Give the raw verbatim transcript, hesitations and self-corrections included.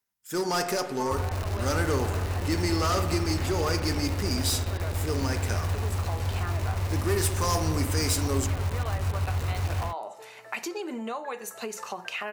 Fill my cup, Lord. Run it over. Give me love, give me joy, give me peace. Fill my cup. It was called Canada. The greatest problem we face in those... I didn't realize what that meant at all. I didn't even know where this place called Canada